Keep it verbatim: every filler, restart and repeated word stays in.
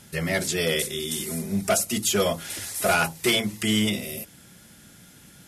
Emerge un pasticcio tra tempi